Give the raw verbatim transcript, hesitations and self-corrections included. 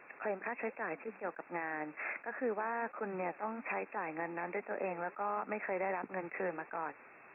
เคลมค่าใช้จ่ายที่เกี่ยวกับงานก็คือว่าคุณเนี่ยต้องใช้จ่ายเงินนั้นด้วยตัวเองแล้วก็ไม่เคยได้รับเงินคืนมาก่อน